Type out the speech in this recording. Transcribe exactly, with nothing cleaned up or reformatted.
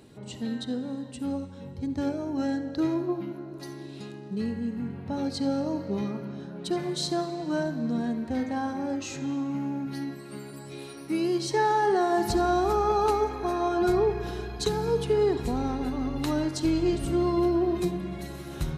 趁着昨天的温度，你抱着我，就像温暖的大树。雨下了走好路，这句话我记住。